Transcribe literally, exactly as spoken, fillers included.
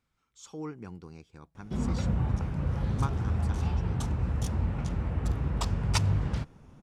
서울 명동에 개업한 세션 백만 감사